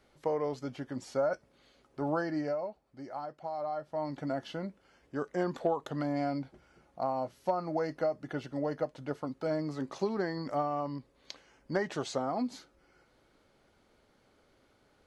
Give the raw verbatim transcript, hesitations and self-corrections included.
photos that you can set, the radio, the iPod, iPhone connection, your import command, uh, fun wake up because you can wake up to different things, including um, nature sounds.